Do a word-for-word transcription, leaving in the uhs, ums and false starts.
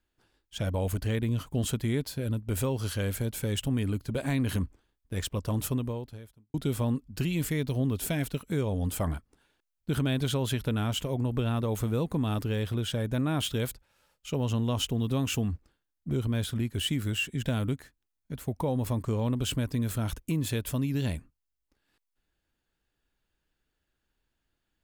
Zij hebben overtredingen geconstateerd en het bevel gegeven het feest onmiddellijk te beëindigen. De exploitant van de boot heeft een boete van drieënveertighonderdvijftig euro ontvangen. De gemeente zal zich daarnaast ook nog beraden over welke maatregelen zij daarnaast treft, zoals een last onder dwangsom. Burgemeester Lieke Sievers is duidelijk: het voorkomen van coronabesmettingen vraagt inzet van iedereen.